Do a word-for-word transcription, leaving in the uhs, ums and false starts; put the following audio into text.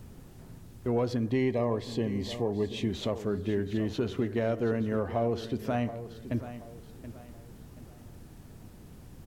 It was indeed our sins for which you suffered, dear Jesus. We gather in your house to thank and